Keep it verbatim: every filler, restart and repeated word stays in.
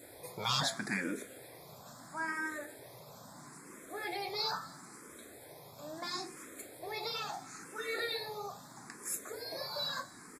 Mashed potatoes.